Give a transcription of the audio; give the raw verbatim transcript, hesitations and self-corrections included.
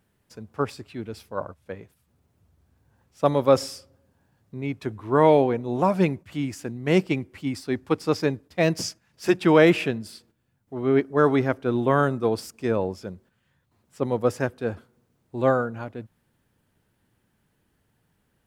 and persecute us for our faith. Some of us need to grow in loving peace and making peace, so He puts us in tense situations where we, where we have to learn those skills. And some of us have to learn how to